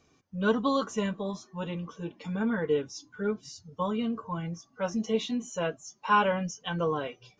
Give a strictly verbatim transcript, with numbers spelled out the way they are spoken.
Notable examples would include commemoratives, proofs, bullion coins, presentation sets, patterns, and the like.